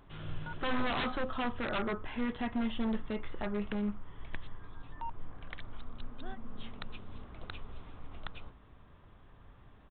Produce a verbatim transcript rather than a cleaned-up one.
But we will also call for a repair technician to fix everything.